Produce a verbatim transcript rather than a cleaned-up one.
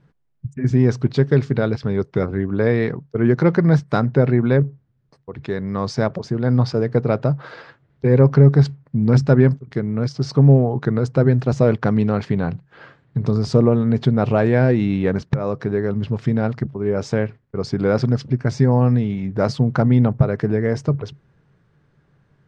Sí, sí, escuché que el final es medio terrible, pero yo creo que no es tan terrible porque no sea posible, no sé de qué trata, pero creo que es- no está bien porque no esto es como que no está bien trazado el camino al final. Entonces solo le han hecho una raya y han esperado que llegue al mismo final que podría ser, pero si le das una explicación y das un camino para que llegue a esto, pues